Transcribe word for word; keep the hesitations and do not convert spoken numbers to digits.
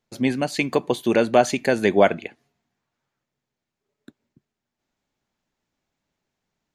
Las mismas cinco posturas básicas de guardia.